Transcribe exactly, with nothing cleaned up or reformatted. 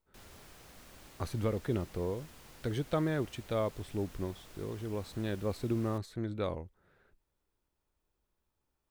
asi dva roky na to, takže tam je určitá posloupnost, jo, že vlastně dva tisíce sedmnáct se mi zdál